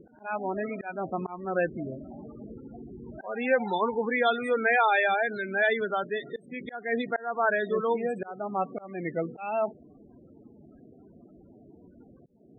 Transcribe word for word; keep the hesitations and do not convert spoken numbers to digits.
खराब होने की ज्यादा संभावना रहती है। और ये मोहन कुफरी आलू जो नया आया है, नया ही बताते हैं, इसकी क्या कैसी पैदावार है? जो लोग ज्यादा मात्रा में निकलता है